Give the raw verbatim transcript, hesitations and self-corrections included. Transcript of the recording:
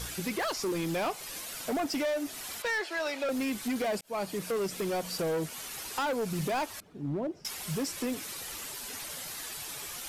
the gasoline now. And once again, there's really no need for you guys to watch me fill this thing up, so I will be back once this thing...